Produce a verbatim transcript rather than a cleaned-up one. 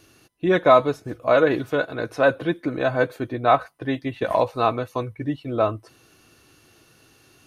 Hier gab es mit eurer Hilfe eine Zweidrittelmehrheit für die nachträgliche Aufnahme von Griechenland.